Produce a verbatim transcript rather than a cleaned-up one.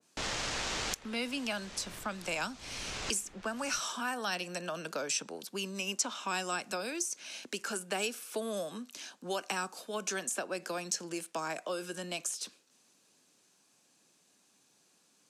Moving on to from there is when we're highlighting the non-negotiables, we need to highlight those because they form what our quadrants that we're going to live by over the next